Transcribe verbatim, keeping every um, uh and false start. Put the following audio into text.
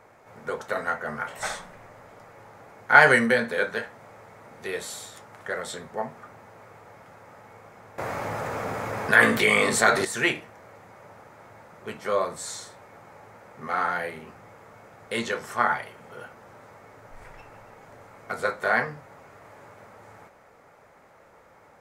Doctor Nakamatsu. I've invented this kerosene pump. nineteen thirty-three, which was my age of five. At that time,